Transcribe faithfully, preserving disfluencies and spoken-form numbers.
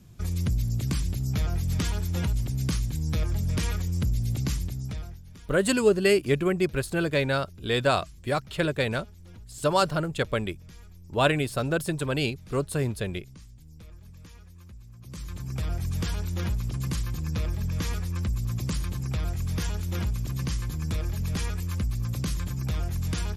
ప్రజలు వదిలే ఎటువంటి ప్రశ్నలకైనా లేదా వ్యాఖ్యలకైనా సమాధానం చెప్పండి, వారిని సందర్శించమని ప్రోత్సహించండి.